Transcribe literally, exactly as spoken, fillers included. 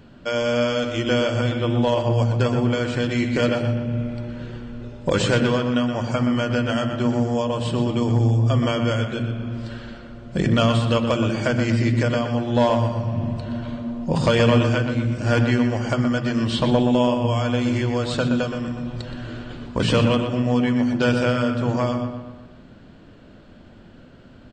لا إله إلا الله وحده لا شريك له وأشهد أن محمدا عبده ورسوله. أما بعد، فإن أصدق الحديث كلام الله، وخير الهدي هدي محمد صلى الله عليه وسلم، وشر الأمور محدثاتها